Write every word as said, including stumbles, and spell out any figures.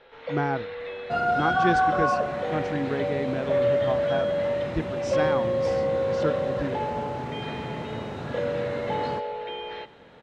matter. Not just because country, reggae, metal, and hip hop have different sounds, they certainly do.